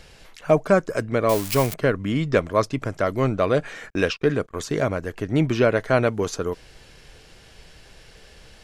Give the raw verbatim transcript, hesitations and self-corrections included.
هاوکات ئەدمیرال جۆن کێربی دەمڕاستی پەنتاگۆن دەڵێ لەشکر لە پرۆسەی ئامادەکردنی بژارەکانە بۆ سەرۆک